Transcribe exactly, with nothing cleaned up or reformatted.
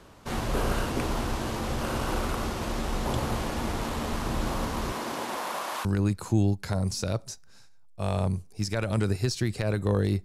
Really cool concept. Um, he's got it under the history category.